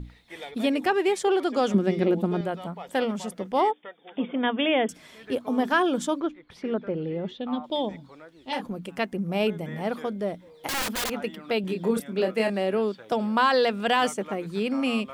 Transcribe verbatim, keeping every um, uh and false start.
Γενικά, παιδιά, σε όλο τον κόσμο δεν είναι καλά τα μαντάτα. Θέλω να σας το πω. Οι συναυλίες, ο μεγάλος όγκος ψιλοτελείωσε, να πω. Έχουμε και κάτι Maiden έρχονται. Θα έρχεται και η Peggy Gou στην Πλατεία Νερού. Το Μάλε Βράσε θα γίνει.